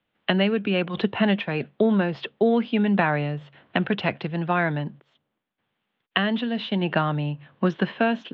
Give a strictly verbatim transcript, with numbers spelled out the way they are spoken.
and they would be able to penetrate almost all human barriers and protective environments. Angela Shinigami was the first